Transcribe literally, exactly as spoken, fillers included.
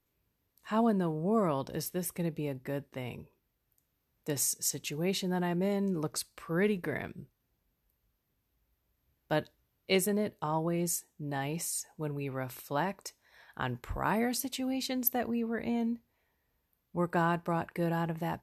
How in the world is this going to be a good thing? This situation that I'm in looks pretty grim. But isn't it always nice when we reflect on prior situations that we were in, where God brought good out of that